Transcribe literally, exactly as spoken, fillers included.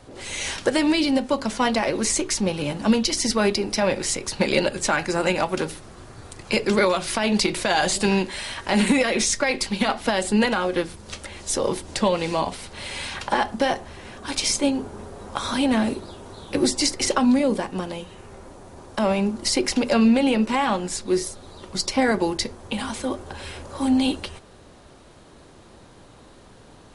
But then reading the book, I find out it was six million. I mean, just as well he didn't tell me it was six million at the time, because I think I would have hit the real, I fainted first, and, and it scraped me up first, and then I would have sort of torn him off. Uh, but I just think, oh, you know, it was just, it's unreal, that money. I mean, six mi a million pounds was, was terrible to, you know, I thought, oh, Nick,